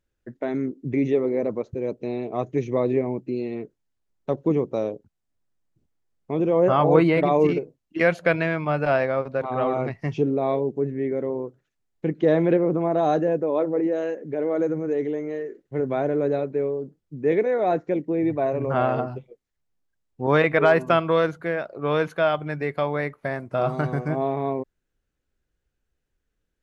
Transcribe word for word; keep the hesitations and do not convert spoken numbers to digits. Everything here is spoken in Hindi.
टाइम डीजे वगैरह बजते रहते हैं, आतिशबाजियां होती हैं, सब कुछ होता है, समझ रहे हो यार? हाँ और वही है कि क्राउड। चीयर्स करने में मजा आएगा उधर क्राउड हाँ, में। चिल्लाओ कुछ भी करो। फिर कैमरे पे तुम्हारा आ जाए तो और बढ़िया है, घर वाले तुम्हें देख लेंगे, फिर वायरल हो जाते हो। देख रहे हो आजकल कोई भी वायरल हो रहा है तो, हाँ वो एक तो राजस्थान रॉयल्स के रॉयल्स का आपने देखा होगा, एक फैन था। हाँ हाँ हाँ,